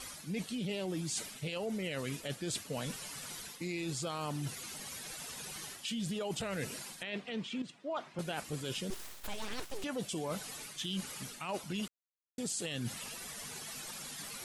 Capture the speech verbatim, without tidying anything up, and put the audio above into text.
Nikki Haley's Hail Mary at this point is um, she's the alternative. And, and she's fought for that position. I have to give it to her. She outbeat this and